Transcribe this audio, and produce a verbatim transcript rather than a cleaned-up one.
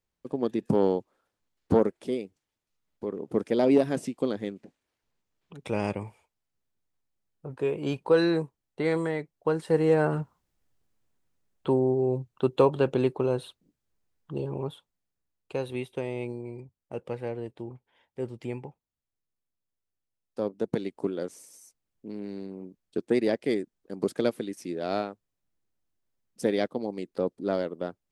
Como tipo, ¿por qué? ¿Por, por qué la vida es así con la gente? Claro. Ok, ¿y cuál, dígame, cuál sería tu, tu top de películas, digamos, que has visto en al pasar de tu, de tu tiempo? Top de películas. Mm, yo te diría que En busca de la felicidad sería como mi top, la verdad.